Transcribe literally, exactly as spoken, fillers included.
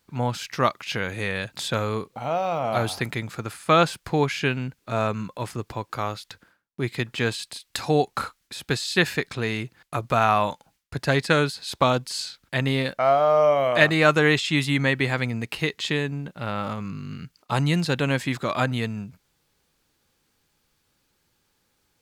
more structure here. So ah. I was thinking for the first portion um, of the podcast, we could just talk specifically about potatoes, spuds, any oh. any other issues you may be having in the kitchen, um, onions. I don't know if you've got onion.